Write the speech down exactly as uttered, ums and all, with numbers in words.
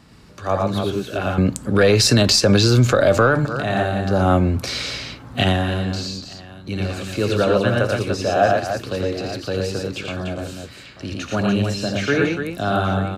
Problems with um, race and anti-Semitism forever, and um, and you know, if it feels relevant, that's really sad. Because the play takes place at the turn of the twentieth century. Um,